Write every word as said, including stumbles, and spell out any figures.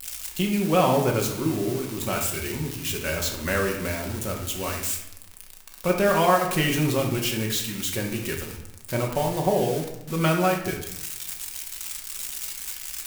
He knew well that as a rule it was not fitting he should ask a married man without his wife. But there are occasions on which an excuse can be given, and upon the whole, the men liked it.